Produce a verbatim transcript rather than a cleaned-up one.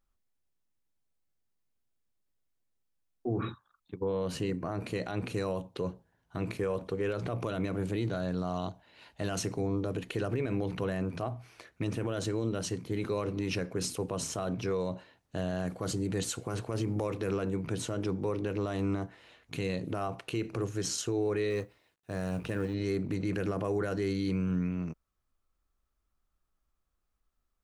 Uff, tipo sì, anche, anche otto, anche otto, che in realtà poi la mia preferita è la, è la seconda, perché la prima è molto lenta, mentre poi la seconda, se ti ricordi, c'è questo passaggio eh, quasi di perso- quasi, quasi borderline, di un personaggio borderline che da che professore eh, pieno di debiti per la paura dei,